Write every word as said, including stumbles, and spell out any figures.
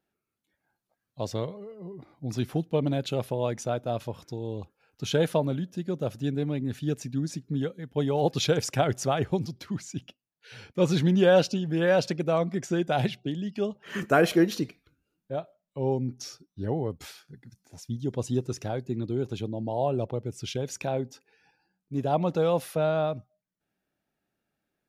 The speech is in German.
Also unsere Football-Manager-Erfahrung sagt einfach, der, der Chef-Analytiker, der verdient immer irgendwie vierzigtausend pro Jahr, der Chef-Scout zweihunderttausend. Das war meine erste, mein erster Gedanke gewesen, der ist billiger. Der ist günstig. Ja, und ja, pf, das videobasierte Scouting natürlich, das ist ja normal, aber ob jetzt der Chef-Scout nicht einmal darf, äh,